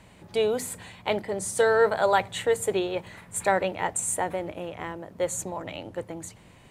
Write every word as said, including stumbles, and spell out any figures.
reduce and conserve electricity starting at seven A M this morning. Good things.